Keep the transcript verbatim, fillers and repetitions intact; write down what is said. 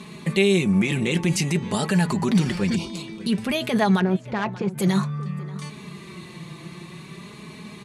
అంటే మీరు నేర్పించింది బాగా నాకు గుర్తుండిపోయింది. ఇప్పుడే కదా మనం స్టార్ట్ చేస్తున్నా.